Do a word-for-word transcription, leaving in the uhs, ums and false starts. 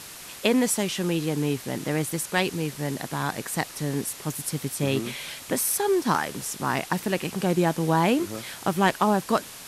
In the social media movement, there is this great movement about acceptance, positivity, mm-hmm. but sometimes, right, I feel like it can go the other way mm-hmm. of like, oh, I've got